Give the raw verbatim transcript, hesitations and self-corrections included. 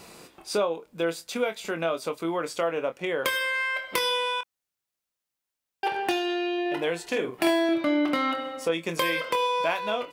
So there's two extra notes. So if we were to start it up here, and there's two. So you can see that note